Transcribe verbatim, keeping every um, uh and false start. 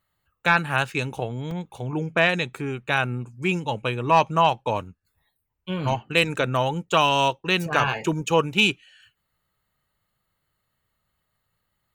การหาเสียงของของลุงแป๊ะเนี่ยคือการวิ่งออกไปรอบนอกก่อนเนาะเล่นกับน้องจอกเล่นกับชุมชนที่